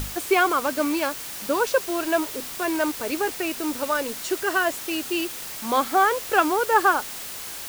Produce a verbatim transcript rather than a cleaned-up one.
तस्याम् अवगम्य दोषपूर्णम् उत्पन्नं परिवर्तयितुं भवान् इच्छुकः अस्ति इति महान् प्रमोदः।